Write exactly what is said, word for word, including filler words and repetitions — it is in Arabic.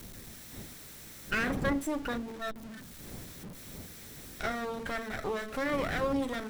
عارفة انتي كان اه كان واقعي قوي لما